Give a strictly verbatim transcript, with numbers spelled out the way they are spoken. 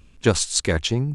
Just sketching?